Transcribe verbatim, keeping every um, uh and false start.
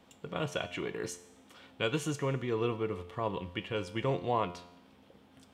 the mouse actuators. Now this is going to be a little bit of a problem because we don't want